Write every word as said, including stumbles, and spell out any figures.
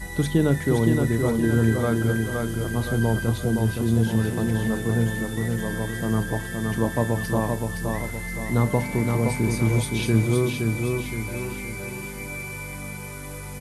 Tout ce qui est naturel au niveau des vagues, les vagues, la façon dont elles sont dessinées sur les peintures japonaises, tu vas voir ça n'importe, tu vas pas voir ça n'importe où, c'est juste chez eux, chez eux, chez eux.